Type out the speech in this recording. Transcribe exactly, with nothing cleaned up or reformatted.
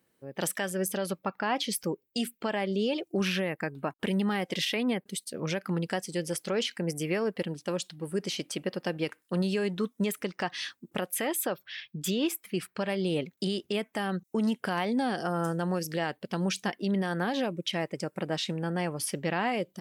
рассказывает сразу по качеству и в параллель уже как бы принимает решение, то есть уже коммуникация идет с застройщиками, с девелопером для того, чтобы вытащить тебе тот объект. У нее идут несколько процессов, действий в параллель. И это уникально, на мой взгляд, потому что именно она же обучает отдел продаж, именно она его собирает,